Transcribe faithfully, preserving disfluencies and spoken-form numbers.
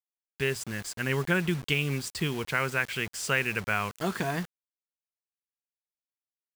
business, and they were going to do games too, which I was actually excited about. Okay.